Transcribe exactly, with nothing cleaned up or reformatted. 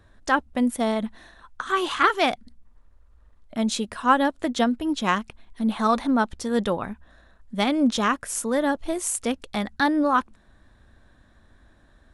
up and said, "I have it!" And she caught up the jumping Jack and held him up to the door. Then Jack slid up his stick and unlocked